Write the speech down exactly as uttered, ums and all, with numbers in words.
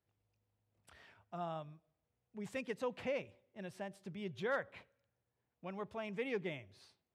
Um, we think it's okay, in a sense, to be a jerk when we're playing video games.